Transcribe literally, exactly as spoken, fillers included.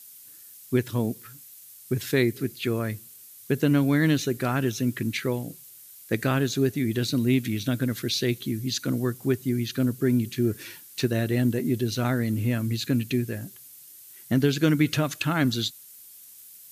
with hope, with faith, with joy, with an awareness that God is in control, that God is with you. He doesn't leave you. He's not going to forsake you. He's going to work with you. He's going to bring you to, to that end that you desire in him. He's going to do that. And there's going to be tough times. There's